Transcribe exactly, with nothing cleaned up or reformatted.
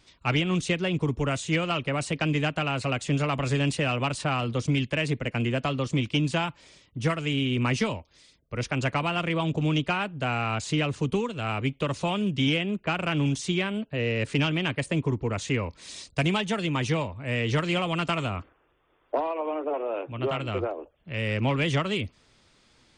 havia anunciat la incorporació del que va ser candidat a les eleccions a la presidència del Barça el dos mil tres i precandidat al dos mil quinze, Jordi Majó. Però és que ens acaba d'arribar un comunicat de Sí al Futur, de Víctor Font, dient que renuncien eh, finalment a aquesta incorporació. Tenim el Jordi Majó. Eh, Jordi, hola, bona tarda. Hola, bona tarda. Bona tarda. Eh, molt bé, Jordi.